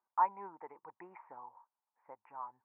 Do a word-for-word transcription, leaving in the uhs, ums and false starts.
I knew that it would be so, said John.